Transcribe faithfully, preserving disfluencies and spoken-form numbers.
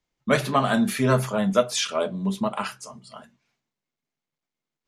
Möchte man einen fehlerfreien Satz schreiben, muss man achtsam sein.